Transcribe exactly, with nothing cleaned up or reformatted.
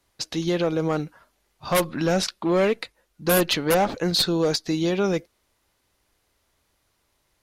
Astillero alemán Haupt-Lastwerk Deutsche Werft en su astillero de